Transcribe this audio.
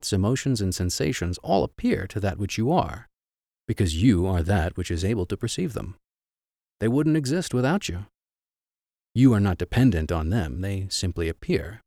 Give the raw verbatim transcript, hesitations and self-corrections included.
thoughts, emotions, and sensations all appear to that which you are, because you are that which is able to perceive them. They wouldn't exist without you. You are not dependent on them, they simply appear.